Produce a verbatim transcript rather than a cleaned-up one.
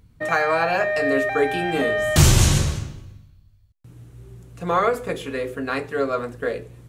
Tylada, and there's breaking news. Tomorrow is picture day for ninth through eleventh grade.